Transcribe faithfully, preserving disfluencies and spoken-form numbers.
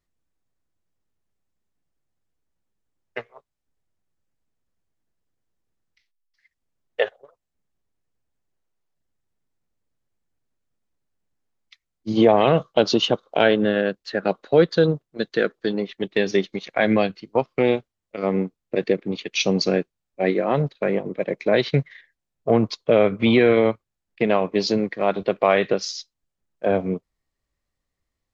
Mhm. Ja. Ja, also ich habe eine Therapeutin, mit der bin ich, mit der sehe ich mich einmal die Woche. Ähm, bei der bin ich jetzt schon seit drei Jahren, drei Jahren bei der gleichen. Und äh, wir, genau, wir sind gerade dabei, dass ähm,